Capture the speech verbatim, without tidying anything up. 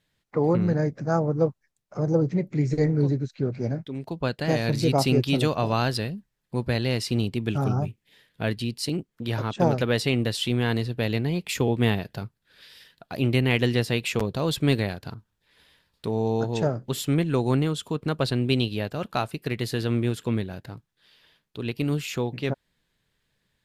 Tone हम्म। मेरा इतना मतलब मतलब इतनी प्लीजेंट तुमको म्यूजिक उसकी होती है ना, तुमको पता क्या है सुन के अरिजीत काफी सिंह की अच्छा जो लगता है। आवाज़ है वो पहले ऐसी नहीं थी हाँ बिल्कुल हाँ। भी। अरिजीत सिंह यहाँ पे अच्छा। मतलब ऐसे इंडस्ट्री में आने से पहले ना एक शो में आया था। इंडियन आइडल जैसा एक शो था, उसमें गया था। तो अच्छा। उसमें लोगों ने उसको उतना पसंद भी नहीं किया था और काफ़ी क्रिटिसिज्म भी उसको मिला था। तो लेकिन उस शो के अच्छा।